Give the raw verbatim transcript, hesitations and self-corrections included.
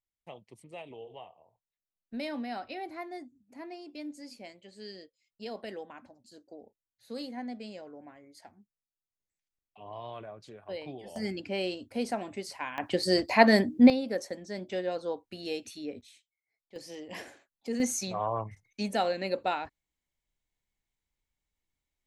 场不是在罗马哦。没有没有，因为他那他那一边之前就是也有被罗马统治过，所以他那边也有罗马浴场。哦，了解，好对，酷哦。就是你可以可以上网去查，就是它的那一个城镇就叫做 B A T H，就是就是洗哦，洗澡的那个 bar。